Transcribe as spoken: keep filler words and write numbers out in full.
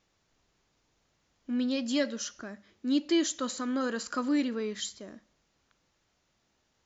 у меня дедушка не ты что со мной расковыриваешься